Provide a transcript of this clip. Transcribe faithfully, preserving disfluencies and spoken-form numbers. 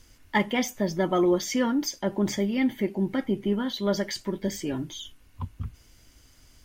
Aquestes devaluacions aconseguien fer competitives les exportacions.